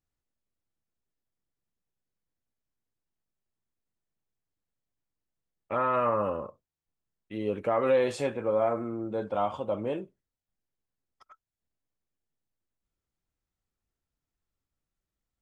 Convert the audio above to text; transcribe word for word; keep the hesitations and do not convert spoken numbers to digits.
Ah, ¿y el cable ese te lo dan del trabajo también?